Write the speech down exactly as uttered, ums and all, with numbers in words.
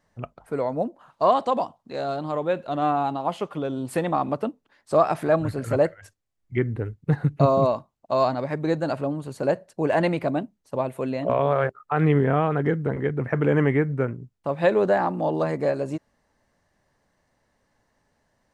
لا. في العموم. اه طبعا يا نهار ابيض، انا انا عاشق للسينما عامه، سواء افلام انا أنا كمان مسلسلات. جدا. اه اه انا بحب جدا الافلام والمسلسلات والانمي كمان، صباح الفل يعني. اه انمي، اه انا جدا جدا بحب الانمي جدا. طب حلو ده يا عم، والله جا لذيذ.